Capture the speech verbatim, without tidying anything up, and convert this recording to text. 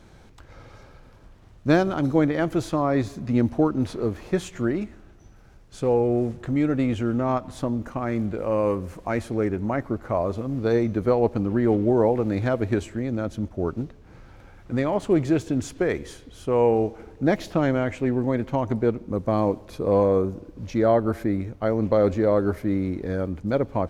Then I'm going to emphasize the importance of history. So communities are not some kind of isolated microcosm. They develop in the real world and they have a history, and that's important. And they also exist in space. So next time, actually, we're going to talk a bit about uh, geography, island biogeography, and metapopulation.